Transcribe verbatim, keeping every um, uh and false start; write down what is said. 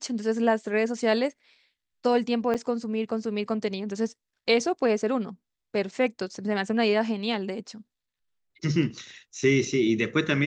Entonces las redes sociales todo el tiempo es consumir, consumir contenido. Entonces eso puede ser uno. Perfecto, se se me hace una idea genial, de hecho. Sí, sí, y después también